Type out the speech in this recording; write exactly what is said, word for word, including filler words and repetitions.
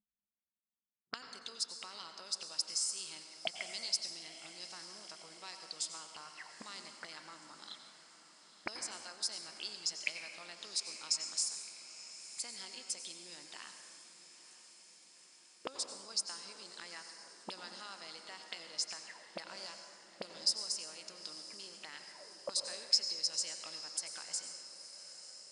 Antti Tuisku palaa toistuvasti siihen, että menestyminen on jotain muuta kuin vaikutusvaltaa, mainetta ja mammonaa. Toisaalta useimmat ihmiset eivät ole Tuiskun asemassa. Sen hän itsekin myöntää. Tuisku muistaa hyvin ajat, jolloin haaveili tähteydestä, ja ajat, jolloin suosio ei tuntunut miltään, koska yksityisasiat olivat sekaisin.